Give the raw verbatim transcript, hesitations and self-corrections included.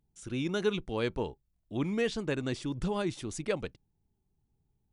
ശ്രീനഗറിൽ പോയപ്പോ ഉന്മേഷം തരുന്ന ശുദ്ധവായു ശ്വസിക്കാൻ പറ്റി.